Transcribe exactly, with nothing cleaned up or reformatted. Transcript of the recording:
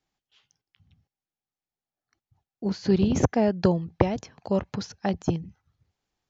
Уссурийская, дом пять, корпус один.